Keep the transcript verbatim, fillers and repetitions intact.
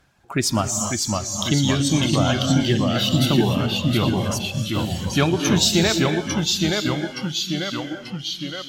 크리스마스, 크리스마스, 김윤숙님과 김기현의 신청곡을 신청. 영국 출신의 영국 출신의 영국 출신의 영국 출신의